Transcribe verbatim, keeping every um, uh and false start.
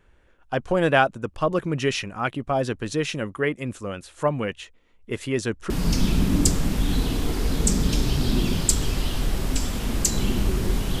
I pointed out that the public magician occupies a position of great influence from which, if he is a